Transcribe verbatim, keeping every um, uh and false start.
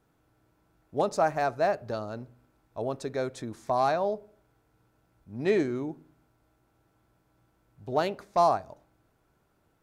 Once I have that done, I want to go to File, New, Blank File.